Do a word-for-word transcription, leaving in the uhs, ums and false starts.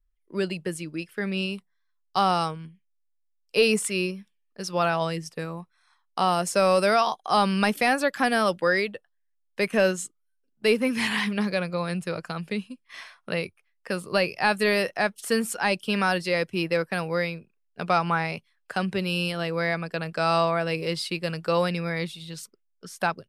really busy week for me. Um, A C is what I always do. Uh, so they're all um my fans are kind of worried because they think that I'm not gonna go into a company, like, cause like after, after since I came out of J Y P, they were kind of worrying about my company, like where am I gonna go, or like is she gonna go anywhere? Is she just stop